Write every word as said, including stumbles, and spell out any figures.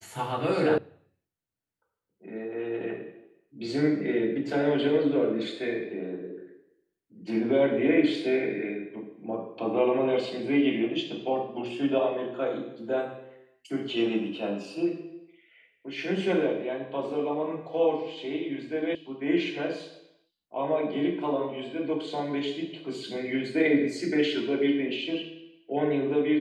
Sahada öğren. Ee, bizim e, bir tane hocamız vardı işte e, Dilber diye işte e, pazarlama dersimize geliyordu. İşte Ford bursuyla Amerika'ya ilk giden Türkiye'liydi kendisi. Bu şunu söylerdi, yani pazarlamanın core şeyi yüzde beş, bu değişmez. Ama geri kalan yüzde doksan beşlik kısmın yüzde ellisi beş yılda bir değişir, on yılda bir